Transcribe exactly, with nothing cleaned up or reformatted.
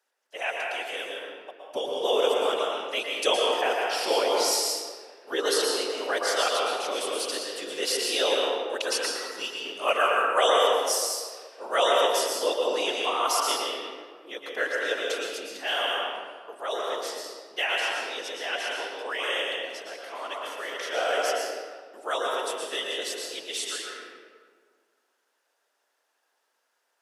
They have to give him a boatload of money. They don't have a choice. Realistically, the Red Sox, the choice was to do this deal or just complete utter irrelevance. Irrelevance locally in Boston, you know, compared to the other teams in town. Irrelevance nationally as a national brand, as an iconic franchise. Irrelevance within just the industry.